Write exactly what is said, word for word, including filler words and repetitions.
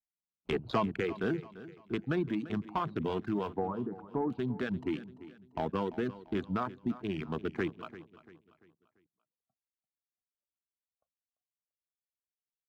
In some cases, it may be impossible to avoid exposing dentine, although this is not the aim of the treatment.